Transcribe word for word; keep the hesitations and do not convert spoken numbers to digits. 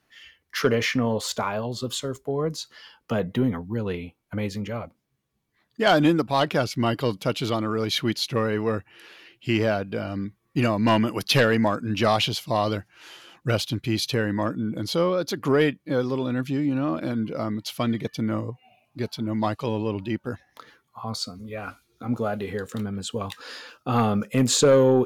traditional styles of surfboards, but doing a really amazing job. Yeah. And in the podcast, Michael touches on a really sweet story where he had, um, you know, a moment with Terry Martin, Josh's father. Rest in peace, Terry Martin. And so it's a great uh, little interview, you know, and um, it's fun to get to know, get to know Michael a little deeper. Awesome. Yeah. I'm glad to hear from him as well. Um, and so